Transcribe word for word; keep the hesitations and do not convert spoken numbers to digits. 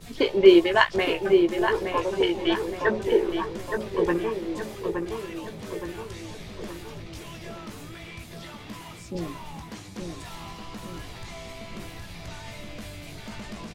Chuyện gì với bạn bè, gì với bạn bè, chuyện gì, đâm chuyện gì, đâm một vấn đề, đâm một vấn đề, đâm một vấn đề. Ừ.